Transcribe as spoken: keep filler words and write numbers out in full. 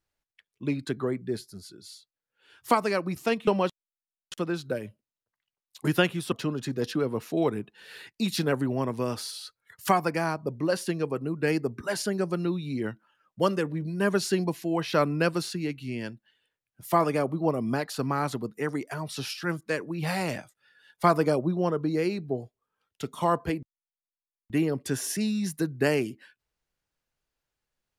lead to great distances. Father God, we thank you so much for this day. We thank you for the opportunity that you have afforded each and every one of us. Father God, the blessing of a new day, the blessing of a new year, one that we've never seen before, shall never see again. Father God, we want to maximize it with every ounce of strength that we have. Father God, we want to be able to carpe diem, to seize the day,